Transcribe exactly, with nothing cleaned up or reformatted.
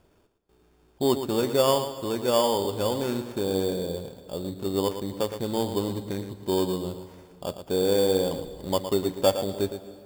Pô, que legal, que legal. Realmente, é, as empresas elas têm que estar se renovando o tempo todo, né? Até uma coisa que está acontecendo.